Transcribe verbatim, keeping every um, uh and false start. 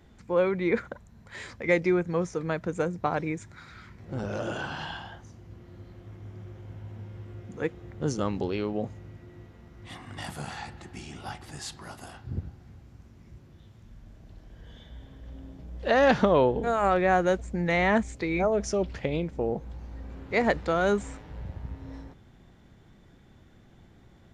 explode you. Like I do with most of my possessed bodies. Uh, like this is unbelievable. It never had to be like this, brother. Ew. Oh god, that's nasty. That looks so painful. Yeah, it does.